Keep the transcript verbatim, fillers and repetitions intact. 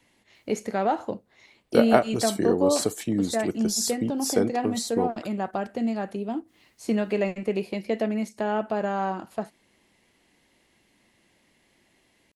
es trabajo. The Y, y atmosphere was tampoco, o suffused sea, with the intento sweet no scent of centrarme solo smoke. en la parte negativa, sino que la inteligencia también está para